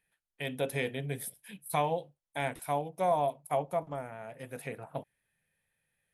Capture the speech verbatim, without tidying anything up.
เอนเตอร์เทนนิดนึงเขาอ่าเขาก็เขาก็มาเอนเตอร์เทนเรา